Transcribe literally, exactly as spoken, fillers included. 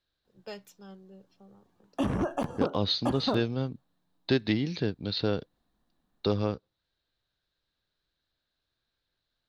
Batman'di falan. Ya aslında sevmem de değil de mesela daha